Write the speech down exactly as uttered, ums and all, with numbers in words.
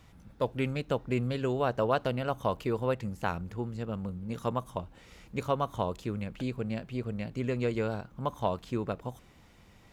ตกดินไม่ตกดินไม่รู้ว่ะแต่ว่าตอนนี้เราขอคิวเขาไว้ถึงสามทุ่มใช่ป่ะมึงนี่เขามาขอนี่เขามาขอคิวเนี่ยพี่คนเนี้ยพี่คนเนี้ยที่เรื่องเยอะๆเขามาขอคิวแบบเขา